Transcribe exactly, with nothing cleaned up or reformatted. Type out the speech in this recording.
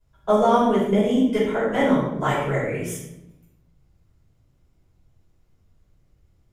along with many departmental libraries.